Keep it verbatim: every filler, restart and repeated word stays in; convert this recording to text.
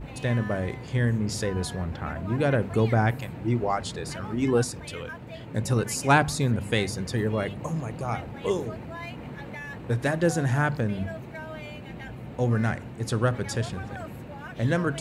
understand it by hearing me say this one time. You gotta go back and rewatch this and re-listen to it until it slaps you in the face, until you're like, oh my god, boom. That that doesn't happen overnight. It's a repetition thing. And number two,